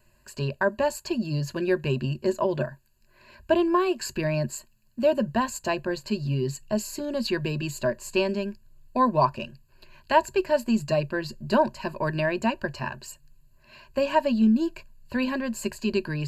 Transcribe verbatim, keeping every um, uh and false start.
are best to use when your baby is older. But in my experience, they're the best diapers to use as soon as your baby starts standing or walking. That's because these diapers don't have ordinary diaper tabs. They have a unique three hundred sixty degree